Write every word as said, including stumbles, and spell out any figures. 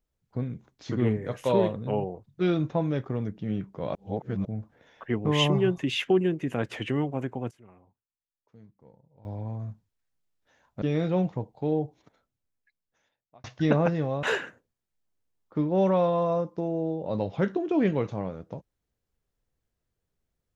그건 지금 그게 스물, 약간 어, 모든 판매 그런 느낌이니까 어, 그래도 그게 뭐 십 년 아, 뒤, 십오 년 뒤 다 재조명 받을 것 같진 않아. 그러니까 아, 아기는 좀 그렇고 아쉽긴 하지만 그거라 또 아, 나 활동적인 걸 잘 안 했다.